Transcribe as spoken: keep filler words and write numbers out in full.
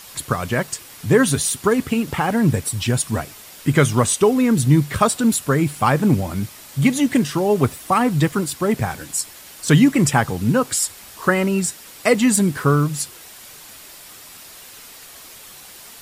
project, there's a spray paint pattern that's just right. Because Rust-Oleum's new Custom Spray five in one gives you control with five different spray patterns, so you can tackle nooks, crannies, edges, and curves